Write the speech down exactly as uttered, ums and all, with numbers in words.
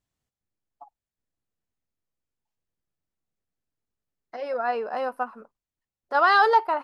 ايوه ايوه ايوه فاهمه. طب انا اقول لك على